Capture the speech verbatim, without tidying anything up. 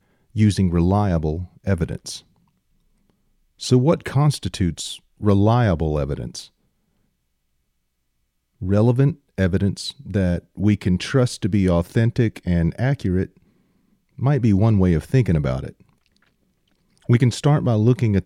using reliable evidence. So what constitutes reliable evidence? Relevant evidence that we can trust to be authentic and accurate might be one way of thinking about it. We can start by looking at